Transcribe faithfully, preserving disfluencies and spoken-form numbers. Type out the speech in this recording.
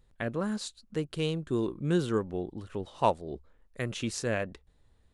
At last they came to a miserable little hovel, and she said,